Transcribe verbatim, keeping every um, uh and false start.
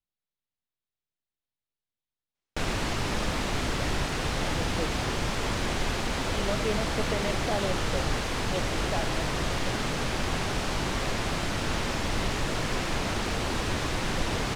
Perfecto. Y no tienes que tener talento necesario.